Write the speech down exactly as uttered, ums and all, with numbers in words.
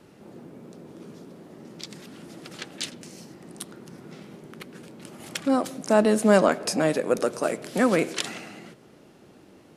Well, that is my luck tonight, it would look like. No, wait.